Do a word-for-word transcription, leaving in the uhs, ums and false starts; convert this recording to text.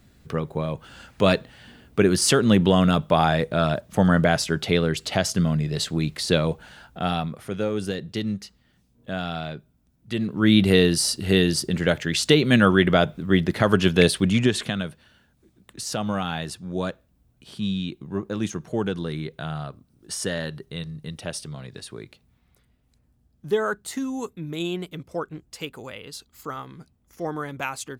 pro quo. But but it was certainly blown up by uh, former Ambassador Taylor's testimony this week. So um, for those that didn't uh, didn't read his his introductory statement or read about read the coverage of this, would you just kind of summarize what he, at least reportedly, uh, said in, in testimony this week? There are two main important takeaways from former Ambassador